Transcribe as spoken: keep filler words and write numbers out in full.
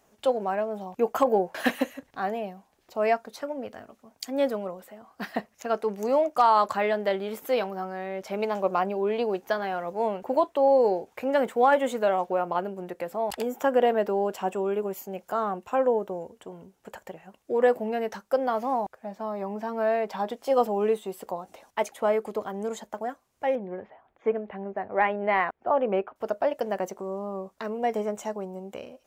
어쩌고 말하면서 욕하고 아니에요. 저희 학교 최고입니다, 여러분. 한예종으로 오세요. 제가 또 무용과 관련된 릴스 영상을 재미난 걸 많이 올리고 있잖아요, 여러분. 그것도 굉장히 좋아해 주시더라고요, 많은 분들께서. 인스타그램에도 자주 올리고 있으니까 팔로우도 좀 부탁드려요. 올해 공연이 다 끝나서 그래서 영상을 자주 찍어서 올릴 수 있을 것 같아요. 아직 좋아요, 구독 안 누르셨다고요? 빨리 누르세요. 지금 당장 right now. 썰이 메이크업보다 빨리 끝나가지고 아무 말 대잔치 하고 있는데